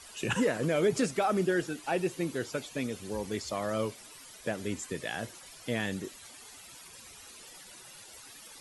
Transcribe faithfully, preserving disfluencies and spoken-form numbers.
Yeah, yeah no, it just got, I mean, there's, a, I just think there's such thing as worldly sorrow that leads to death. And